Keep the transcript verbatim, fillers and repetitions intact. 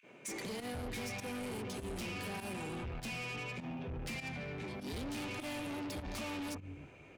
Creo que estoy equivocado y me pregunto cómo